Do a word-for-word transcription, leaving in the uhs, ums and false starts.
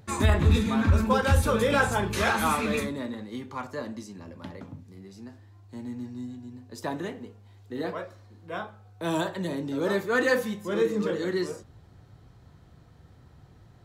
እስኳዳቸው ሌላ ታሪክ ያ እኔ እኔ እኔ ይሄ ፓርት እንደዚህ ይላል ማረኝ እንደዚህና እኔ እኔ እኔ እስቲ አንድ ላይ ነኝ ለያ ዳ እ እኔ እንዴ ወደ ወደ ፊት ወደ ወደ